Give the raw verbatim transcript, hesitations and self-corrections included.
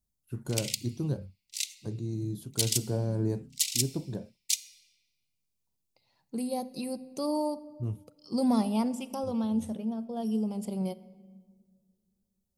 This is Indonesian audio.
Suka itu nggak? Lagi suka-suka lihat YouTube nggak? Lihat YouTube hmm. lumayan sih Kak, lumayan sering. Aku lagi lumayan sering lihat